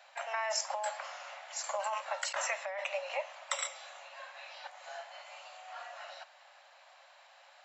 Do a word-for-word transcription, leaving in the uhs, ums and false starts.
अपना इसको इसको हम अच्छे से फेंट लेंगे।